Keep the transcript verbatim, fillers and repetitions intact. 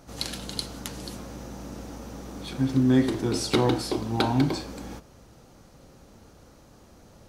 Try to make the strokes round.